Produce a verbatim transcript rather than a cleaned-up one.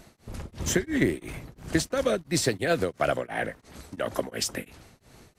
Sí, estaba diseñado para volar, no como este.